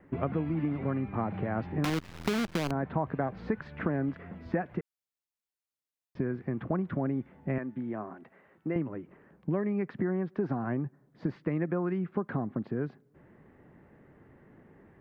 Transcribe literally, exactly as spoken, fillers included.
of the Leading Learning Podcast. And with and I talk about six trends set to in twenty twenty and beyond, namely learning experience design, sustainability for conferences,